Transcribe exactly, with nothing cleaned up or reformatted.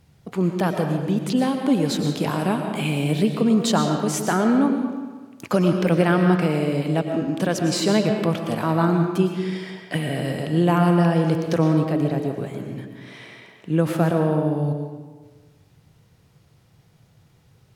Puntata di BeatLab, io sono Chiara e ricominciamo quest'anno con il programma, che la trasmissione che porterà avanti eh, l'ala elettronica di Radio Gwen. Lo farò